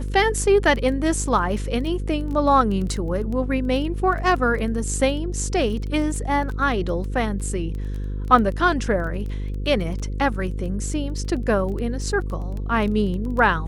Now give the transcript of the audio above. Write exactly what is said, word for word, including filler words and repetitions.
Fancy that in this life anything belonging to it will remain forever in the same state is an idle fancy. On the contrary, in it everything seems to go in a circle, I mean round.